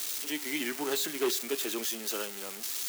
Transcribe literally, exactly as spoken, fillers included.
그게 일부러 했을 리가 있습니까? 제정신인 사람이라면.